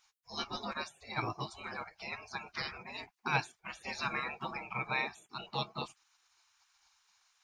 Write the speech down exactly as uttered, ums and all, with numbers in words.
La valoració dels mallorquins, en canvi, és precisament de l'inrevés en tots dos.